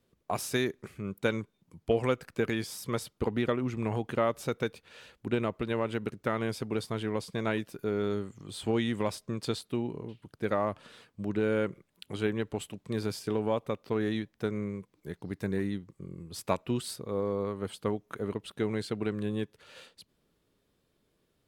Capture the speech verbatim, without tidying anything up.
asi ten pohled, který jsme probírali už mnohokrát, se teď bude naplňovat, že Británie se bude snažit vlastně najít e, svoji vlastní cestu, která bude zřejmě postupně zesilovat, a to její, ten, jakoby ten její status e, ve vztahu k Evropské unii se bude měnit